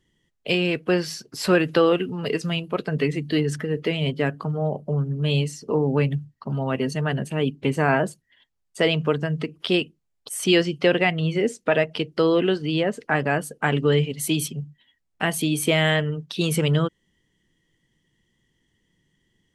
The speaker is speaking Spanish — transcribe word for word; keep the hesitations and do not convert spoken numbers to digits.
Eh, pues sobre todo el- es muy importante que si tú dices que se te viene ya como un mes o bueno, como varias semanas ahí pesadas, sería importante que sí o sí te organices para que todos los días hagas algo de ejercicio. Así sean quince minutos